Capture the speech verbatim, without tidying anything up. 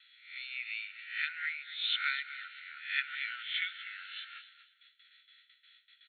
Henry Sager, Henry Sager.